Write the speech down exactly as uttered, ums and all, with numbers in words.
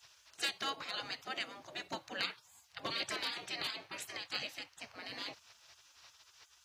যেটা ভালো মেথড এবং খুবই পপুলার এবং এটা ninety-nine percent এটা ইফেক্টিভ মানে